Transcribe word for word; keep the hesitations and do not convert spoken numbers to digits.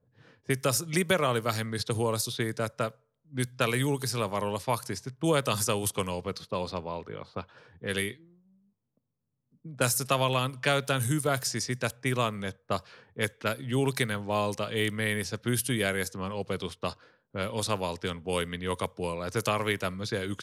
Sitten taas liberaalivähemmistö huolestui siitä, että nyt tällä julkisella varoilla faktisesti tuetaan sitä uskonnonopetusta osavaltiossa. Eli tästä tavallaan käytetään hyväksi sitä tilannetta, että julkinen valta ei meinissä pysty järjestämään opetusta osavaltion voimin joka puolella. Että se tarvii tämmöisiä